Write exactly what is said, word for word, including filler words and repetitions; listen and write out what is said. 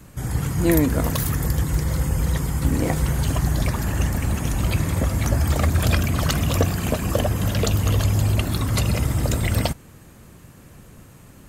There we go. Yeah.